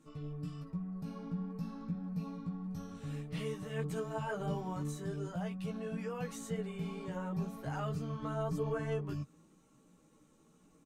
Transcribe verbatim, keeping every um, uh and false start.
Hey there, Delilah, what's it like in New York City? I'm a thousand miles away, but